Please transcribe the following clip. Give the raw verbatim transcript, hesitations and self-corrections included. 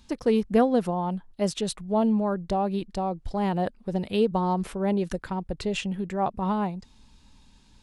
Basically, they'll live on as just one more dog-eat-dog planet with an A-bomb for any of the competition who drop behind.